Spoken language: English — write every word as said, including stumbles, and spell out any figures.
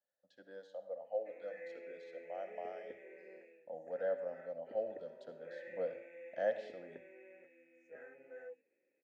to this. I'm going to hold them to this in my mind or whatever. I'm going to hold them to this. But actually,